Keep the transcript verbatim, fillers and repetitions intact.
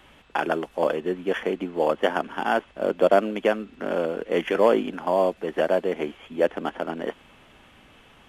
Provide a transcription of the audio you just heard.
علل قاعده دیگه خیلی واضح هم هست، دارن میگن اجرای اینها به ضرر حیثیت مثلا